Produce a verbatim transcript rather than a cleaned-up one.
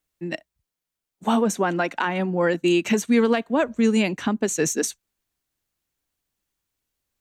what was one? Like, I am worthy. Cause we were like, what really encompasses this